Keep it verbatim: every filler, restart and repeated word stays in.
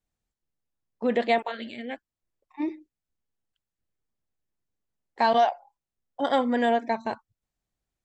Gudeg yang paling enak. Hmm, kalau eh, eh, menurut kakak.